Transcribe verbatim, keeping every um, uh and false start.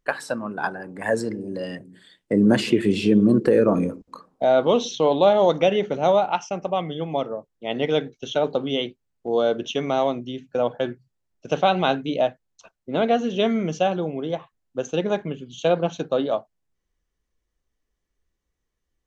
احسن ولا على الجهاز ال- المشي في الجيم؟ انت ايه رأيك؟ آه بص، والله هو الجري في الهواء احسن طبعا مليون مره. يعني رجلك بتشتغل طبيعي وبتشم هواء نضيف كده وحلو، تتفاعل مع البيئه. انما جهاز الجيم سهل ومريح، بس رجلك مش بتشتغل بنفس الطريقه.